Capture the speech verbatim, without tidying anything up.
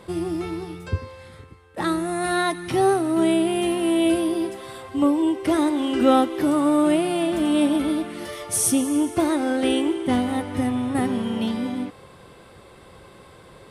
tak kowe mung kanggo kowe sing paling tak tenani.